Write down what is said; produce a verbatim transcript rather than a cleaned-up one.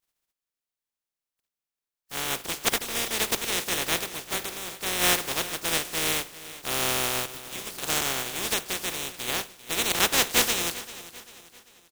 Pushpa to में मेरे को भी ऐसे लगा कि पुष्पा टू में उसका यार बहुत मतलब ऐसे यूज हाँ यूज अच्छे से नहीं किया, लेकिन यहाँ पे अच्छे से यूज